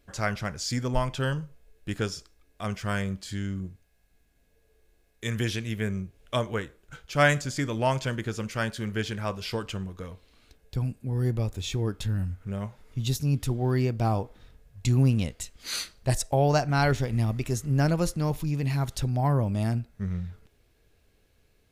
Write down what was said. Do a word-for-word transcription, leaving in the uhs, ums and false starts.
time trying to see the long term because I'm trying to envision even um wait trying to see the long term because I'm trying to envision how the short term will go. Don't worry about the short term. No, you just need to worry about doing it. That's all that matters right now, because none of us know if we even have tomorrow, man. Mm-hmm.